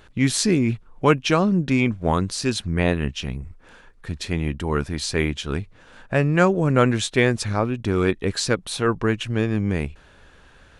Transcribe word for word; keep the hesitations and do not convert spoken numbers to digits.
You see, what John Dean wants is managing, continued Dorothy sagely, and no one understands how to do it except Sir Bridgman and me.